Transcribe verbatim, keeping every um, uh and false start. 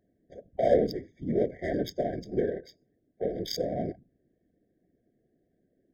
compiled a few of Hammerstein's lyrics for the song